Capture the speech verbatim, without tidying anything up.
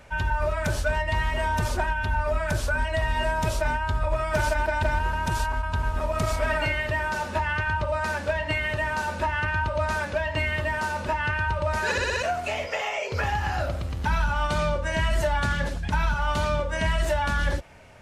Power, banana power, banana power, power, banana power, banana power, banana power. Look at me move! Uh-oh, vision! Uh-oh, vision!